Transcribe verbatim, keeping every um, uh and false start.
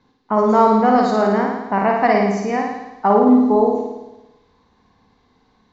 El nom de la zona fa referència a un pou.